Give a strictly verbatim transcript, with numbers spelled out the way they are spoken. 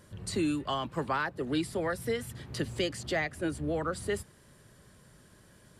to um, provide the resources to fix Jackson's water system.